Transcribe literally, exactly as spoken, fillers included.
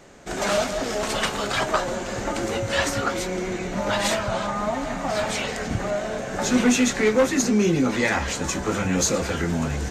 저런 거 타고 내 뱃속에서 So, Bashishka, what is the meaning of the ash that you put on yourself every morning?